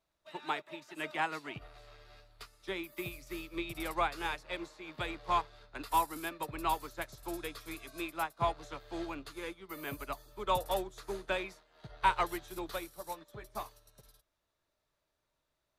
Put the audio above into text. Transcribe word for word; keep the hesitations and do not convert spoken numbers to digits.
Put my piece in the gallery. J D Z Media right now, it's M C Vapor. And I remember when I was at school, they treated me like I was a fool. And yeah, you remember the good old old school days. At Original Vapor on Twitter.